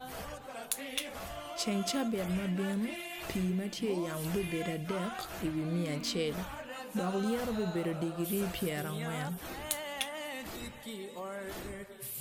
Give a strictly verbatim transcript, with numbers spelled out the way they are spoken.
Chenchaber mabem pii matye yamo bebedo adek i wi mia acel dok liero bebedo digri piero ang'wen.